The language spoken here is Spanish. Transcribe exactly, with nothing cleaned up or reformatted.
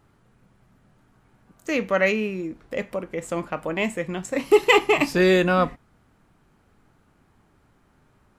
Sí, por ahí es porque son japoneses, no sé. Sí, no.